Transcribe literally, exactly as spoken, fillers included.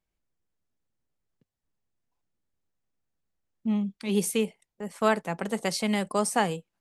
Mm, y sí, es fuerte, aparte está lleno de cosas y